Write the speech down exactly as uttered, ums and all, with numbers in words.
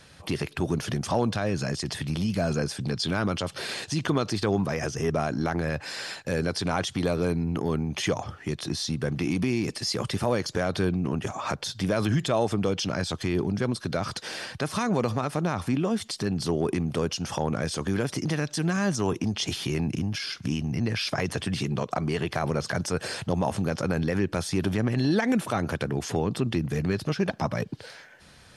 Direktorin für den Frauenteil, sei es jetzt für die Liga, sei es für die Nationalmannschaft. Sie kümmert sich darum, war ja selber lange äh, Nationalspielerin und ja, jetzt ist sie beim D E B, jetzt ist sie auch T V-Expertin und ja, hat diverse Hüte auf im deutschen Eishockey und wir haben uns gedacht, da fragen wir doch mal einfach nach, wie läuft's denn so im deutschen Frauen-Eishockey? Wie läuft es international so in Tschechien, in Schweden, in der Schweiz, natürlich in Nordamerika, wo das Ganze nochmal auf einem ganz anderen Level passiert und wir haben einen langen Fragenkatalog vor uns und den werden wir jetzt mal schön abarbeiten.